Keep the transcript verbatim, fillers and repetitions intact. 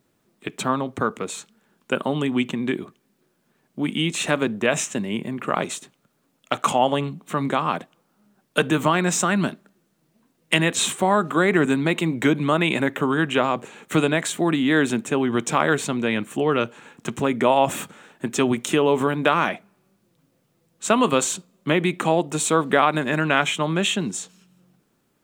eternal purpose that only we can do. We each have a destiny in Christ, a calling from God, a divine assignment. And it's far greater than making good money in a career job for the next forty years until we retire someday in Florida to play golf until we keel over and die. Some of us may be called to serve God in international missions.